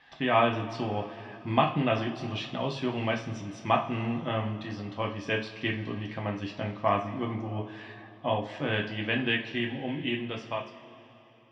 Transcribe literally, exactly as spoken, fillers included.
Material sind so Matten, also gibt's in verschiedenen Ausführungen. Meistens sind's Matten, ähm, die sind häufig selbstklebend und die kann man sich dann quasi irgendwo auf, äh, die Wände kleben, um eben das Fahrzeug